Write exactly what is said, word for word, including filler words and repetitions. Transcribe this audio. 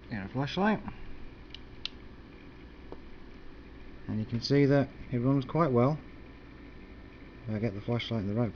and a flashlight, and you can see that it runs quite well. If I get the flashlight in the right